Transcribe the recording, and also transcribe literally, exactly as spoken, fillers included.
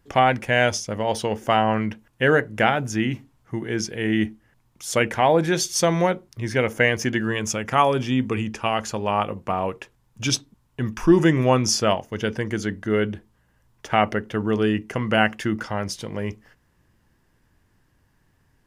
podcasts. I've also found Eric Godsey, who is a psychologist somewhat. He's got a fancy degree in psychology, but he talks a lot about just improving oneself, which I think is a good topic to really come back to constantly.